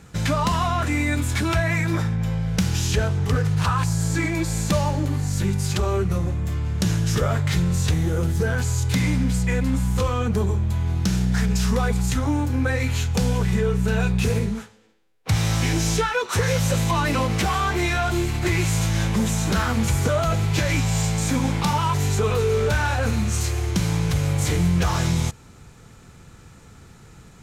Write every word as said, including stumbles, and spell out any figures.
Guardians claim, shepherd passing souls eternal. Dragons hear their schemes infernal, contrive to make or hear their game. In shadow creeps the final guardian beast, who slams the gates to afterlands. Tonight